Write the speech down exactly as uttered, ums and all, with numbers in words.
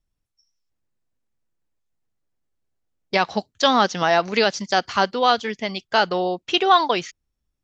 야, 걱정하지 마. 야, 우리가 진짜 다 도와줄 테니까 너 필요한 거 있어?